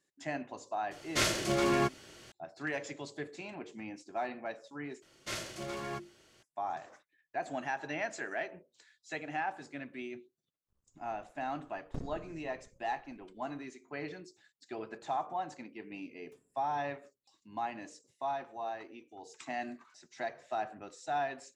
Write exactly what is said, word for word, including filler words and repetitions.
ten plus five is uh, three x equals fifteen, which means dividing by three is five. That's one half of the answer, right? Second half is going to be uh, found by plugging the x back into one of these equations. Let's go with the top one. It's going to give me a five minus five y equals ten. Subtract five from both sides.